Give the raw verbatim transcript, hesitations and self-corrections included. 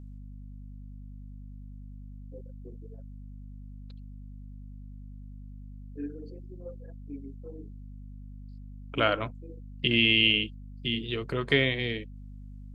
Claro. Y, y yo creo que